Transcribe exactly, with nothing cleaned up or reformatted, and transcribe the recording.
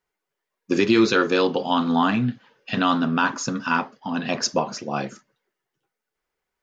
The videos are available online and on the Maxim app on Xbox Live.